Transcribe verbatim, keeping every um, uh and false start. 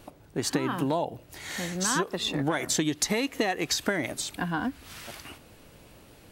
They stayed huh. low. Not so, the sugar. Right. So you take that experience. Uh-huh.